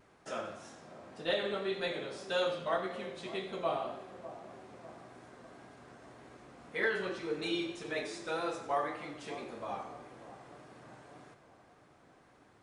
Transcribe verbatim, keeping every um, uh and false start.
Today we're going to be making a Stubbs barbecue chicken kebab. Here's what you would need to make Stubbs barbecue chicken kebab.